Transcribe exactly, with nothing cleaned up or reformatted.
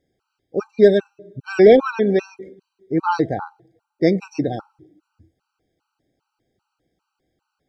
Und ihren gelungenen Weg im Alltag. Denkt dran.